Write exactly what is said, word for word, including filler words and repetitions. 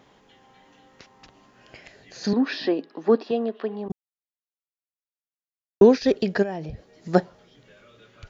Слушай, вот я не понимаю. Тоже играли в